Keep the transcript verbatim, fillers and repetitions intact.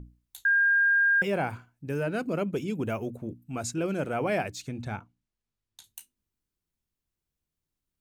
Da'ira da zanen murabba'i guda uku masu launin rawaya a cikinta.